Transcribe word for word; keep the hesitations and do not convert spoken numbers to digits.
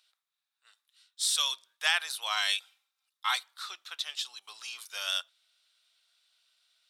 So that is why I could potentially believe the